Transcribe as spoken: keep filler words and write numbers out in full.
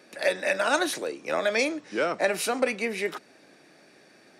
and, and honestly, you know what I mean? Yeah. And if somebody gives you